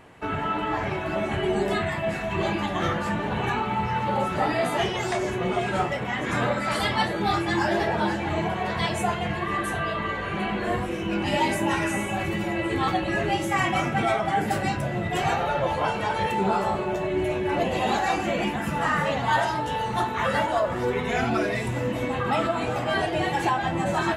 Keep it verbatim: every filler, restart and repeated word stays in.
May kasama na sa